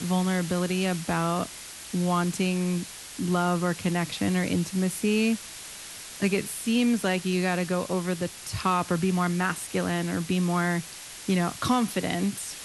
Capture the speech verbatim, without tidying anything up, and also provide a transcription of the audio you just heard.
vulnerability about wanting love or connection or intimacy. Like, it seems like you got to go over the top or be more masculine or be more, you know, confident